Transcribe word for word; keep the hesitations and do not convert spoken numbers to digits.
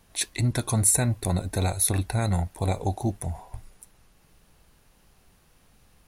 Eĉ interkonsenton de la sultano por la okupo.